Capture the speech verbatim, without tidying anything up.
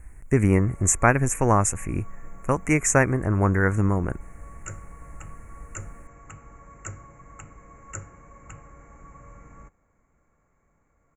Vivian, in spite of his philosophy, felt the excitement and wonder of the moment.